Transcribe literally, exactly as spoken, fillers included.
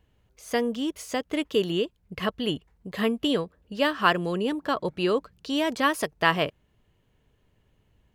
संगीत सत्र के लिए ढपली, घंटियों या हारमोनियम का उपयोग किया जा सकता है।